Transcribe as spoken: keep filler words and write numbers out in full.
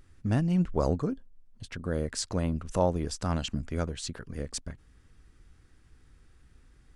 Man named Wellgood? Mister Grey exclaimed with all the astonishment the other secretly expected.